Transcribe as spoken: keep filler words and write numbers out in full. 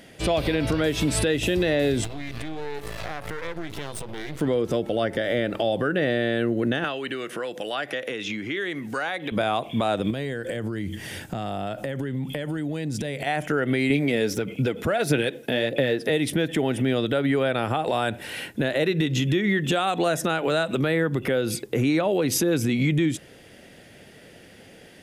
Talk and information station as we do it after every council meeting for both Opelika and Auburn, and now we do it for Opelika as you hear him bragged about by the mayor every uh, every every Wednesday after a meeting. As the the president, as Eddie Smith joins me on the W N I hotline. Now, Eddie, did you do your job last night without the mayor? Because he always says that you do.